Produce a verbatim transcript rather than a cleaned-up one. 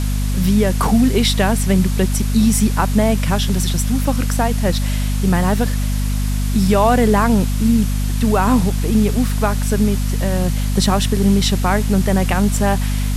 Wie cool ist das, wenn du plötzlich easy abnehmen kannst? Und das ist, was du vorher gesagt hast. Ich meine einfach, jahrelang, ich, du auch, irgendwie aufgewachsen mit äh, der Schauspielerin Mischa Barton und diesen ganzen